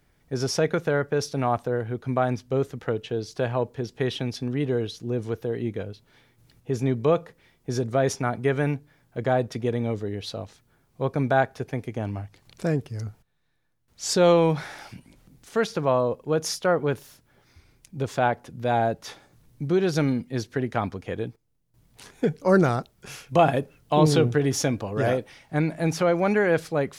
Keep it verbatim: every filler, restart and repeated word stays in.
is a psychotherapist and author who combines both approaches to help his patients and readers live with their egos. His new book is Advice Not Given, A Guide to Getting Over Yourself. Welcome back to Think Again, Mark. Thank you. So, first of all, let's start with the fact that Buddhism is pretty complicated. Or not. But also mm. pretty simple, right? Yeah. And and so I wonder if, like,